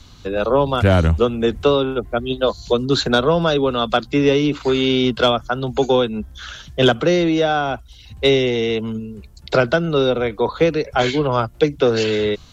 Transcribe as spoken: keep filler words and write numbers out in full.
de Roma, claro. donde todos los caminos conducen a Roma, y bueno, a partir de ahí fui trabajando un poco en, en la previa, eh, tratando de recoger algunos aspectos de,